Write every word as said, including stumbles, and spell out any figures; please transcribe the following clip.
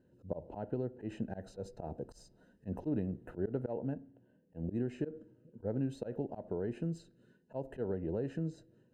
about popular patient access topics, including career development and leadership, revenue cycle operations, healthcare regulations,